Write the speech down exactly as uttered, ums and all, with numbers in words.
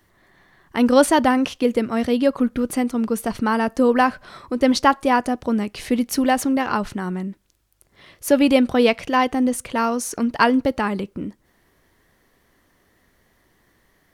Ein großer Dank gilt dem Euregio Kulturzentrum Gustav Mahler Toblach und dem Stadttheater Bruneck für die Zulassung der Aufnahmen, sowie den Projektleitern des Klaus und allen Beteiligten.